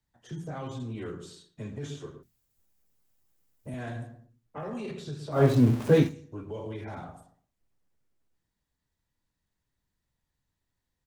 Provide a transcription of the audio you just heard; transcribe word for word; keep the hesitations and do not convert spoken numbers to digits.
two thousand years in history. And are we exercising faith with what we have?